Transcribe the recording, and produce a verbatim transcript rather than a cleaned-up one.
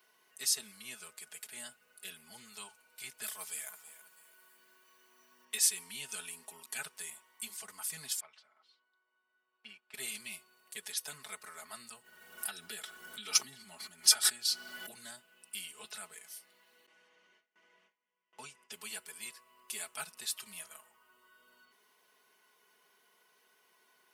Es el miedo que te crea el mundo que te rodea. Ese miedo al inculcarte informaciones falsas. Y créeme que te están reprogramando al ver los mismos mensajes una y otra vez. Hoy te voy a pedir que apartes tu miedo.